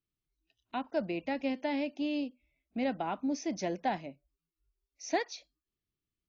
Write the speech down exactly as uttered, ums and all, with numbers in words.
आपका बेटा कहता है कि मेरा बाप मुझसे जलता है। सच?